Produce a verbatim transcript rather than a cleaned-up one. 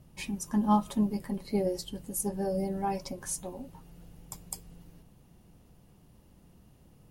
Expressions can often be confused with the civilian writing slope.